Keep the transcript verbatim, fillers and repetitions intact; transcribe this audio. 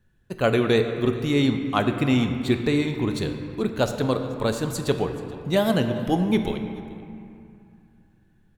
കടയുടെ വൃത്തിയെയും അടുക്കിനെയും ചിട്ടയെയും കുറിച്ച് ഒരു കസ്റ്റമർ പ്രശംസിച്ചപ്പോൾ ഞാൻ അങ്ങ് പൊങ്ങിപ്പോയി.